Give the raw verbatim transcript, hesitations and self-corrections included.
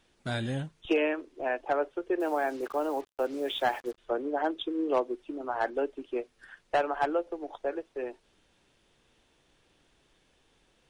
بله که توسط نمایندگان استانی و شهرستانی و همچنین رابطین محلاتی که در محلات مختلف